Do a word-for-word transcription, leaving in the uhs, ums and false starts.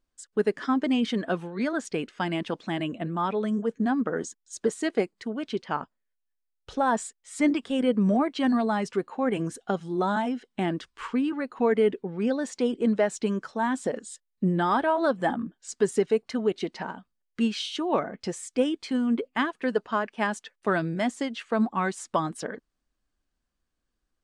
with a combination of real estate financial planning and modeling with numbers specific to Wichita, plus syndicated more generalized recordings of live and pre-recorded real estate investing classes, not all of them specific to Wichita. Be sure to stay tuned after the podcast for a message from our sponsor.